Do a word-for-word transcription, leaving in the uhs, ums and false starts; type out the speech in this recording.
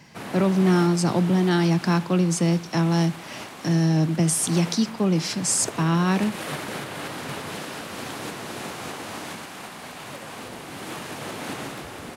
rovná, zaoblená, jakákoliv zeď, ale e, bez jakýkoliv spár.